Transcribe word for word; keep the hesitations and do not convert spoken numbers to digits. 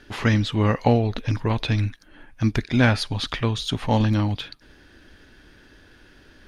The frames were old and rotting, and the glass was close to falling out.